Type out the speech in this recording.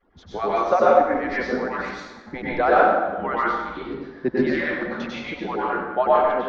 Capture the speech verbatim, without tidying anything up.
While the subdivision work is being done, or is needed, the T S A will continue to monitor